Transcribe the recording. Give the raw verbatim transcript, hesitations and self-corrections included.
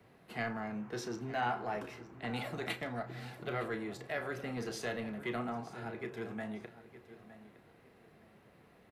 camera, and this is not like any other camera that I've ever used. Everything is a setting, and if you don't know how to get through the menu,